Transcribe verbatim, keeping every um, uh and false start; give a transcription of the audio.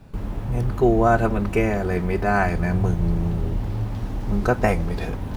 งั้นกูว่าถ้ามันแก้อะไรไม่ได้นะมึงมึงก็แต่งไปเถอะ